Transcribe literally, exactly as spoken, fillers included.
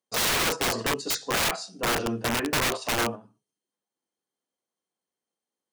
Les dades dels grups escolars de l'Ajuntament de Barcelona.